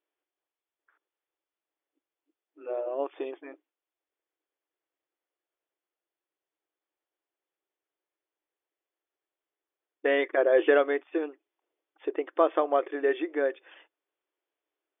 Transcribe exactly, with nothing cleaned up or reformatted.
Não, sim, sim. Tem, cara. Geralmente você, você tem que passar uma trilha gigante.